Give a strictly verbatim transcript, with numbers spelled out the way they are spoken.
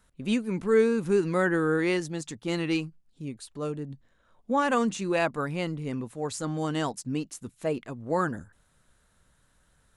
If you can prove who the murderer is, Mister Kennedy," he exploded, "why don't you apprehend him before someone else meets the fate of Werner?"